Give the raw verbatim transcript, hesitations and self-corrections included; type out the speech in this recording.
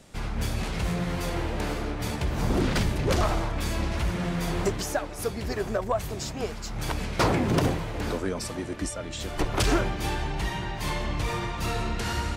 Wypisałeś sobie wyrok na własną śmierć. To wy ją sobie wypisaliście.